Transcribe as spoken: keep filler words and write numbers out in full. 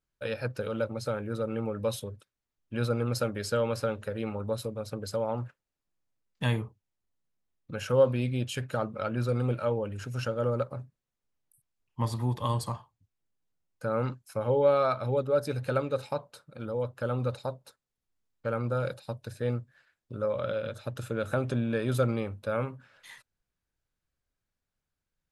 اي حته يقول لك مثلا اليوزر نيم والباسورد، اليوزر نيم مثلا بيساوي مثلا كريم، والباسورد مثلا بيساوي عمرو. ايوه. مش هو بيجي يتشيك على على اليوزر نيم الاول يشوفه شغال ولا لا؟ مظبوط، اه صح. تمام. فهو هو دلوقتي الكلام ده اتحط، اللي هو الكلام ده اتحط، الكلام ده اتحط فين؟ اللي هو اه، اتحط في خانه اليوزر نيم. تمام.